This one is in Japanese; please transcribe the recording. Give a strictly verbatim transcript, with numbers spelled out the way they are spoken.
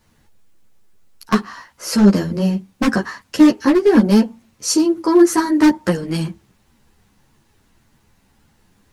あ、そうだよね。なんか、け、あれだよね。新婚さんだったよね。